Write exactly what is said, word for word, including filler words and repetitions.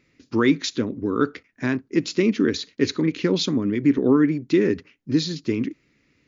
brakes don't work, and it's dangerous. It's going to kill someone. Maybe it already did. This is dangerous.